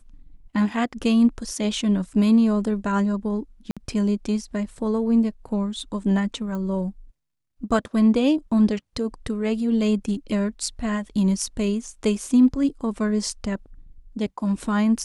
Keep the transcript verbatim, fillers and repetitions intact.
and had gained possession of many other valuable utilities by following the course of natural law. But when they undertook to regulate the Earth's path in space, they simply overstepped the confines